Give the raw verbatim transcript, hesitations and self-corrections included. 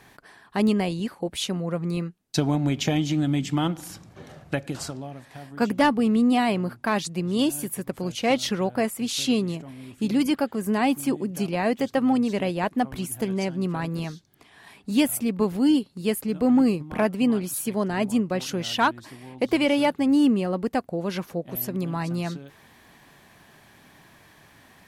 а не на их общем уровне. Когда мы меняем их каждый месяц, это получает широкое освещение, и люди, как вы знаете, уделяют этому невероятно пристальное внимание. Если бы вы, если бы мы продвинулись всего на один большой шаг, это, вероятно, не имело бы такого же фокуса внимания.